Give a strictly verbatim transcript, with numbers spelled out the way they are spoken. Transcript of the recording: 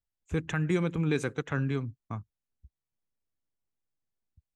फिर ठंडियों में तुम ले सकते हो, ठंडियों में हाँ।